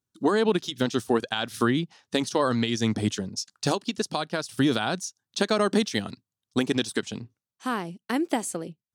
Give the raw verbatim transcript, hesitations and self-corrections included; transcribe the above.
We're able to keep Venture Forth ad-free thanks to our amazing patrons. To help keep this podcast free of ads, check out our Patreon. Link in the description. Hi, I'm Thessaly.